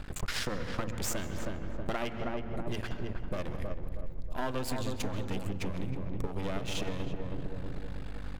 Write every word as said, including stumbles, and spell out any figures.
for sure, one hundred percent. But I, but I, yeah, yeah. But anyway, all those who just joined, thank you for joining. Pour Voyage,